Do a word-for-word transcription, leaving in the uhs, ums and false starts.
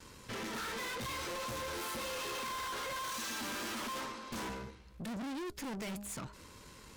Dobro jutro, deco.